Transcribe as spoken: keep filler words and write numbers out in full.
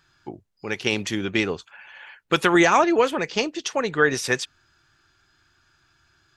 when it came to the Beatles. But the reality was, when it came to twenty greatest hits,